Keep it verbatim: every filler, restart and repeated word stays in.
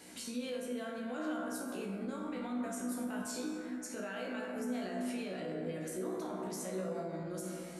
Puis euh, ces derniers mois, j'ai l'impression qu'énormément de personnes sont parties. Parce que pareil, ma cousine, elle a fait, elle est restée longtemps en plus, elle en Australie.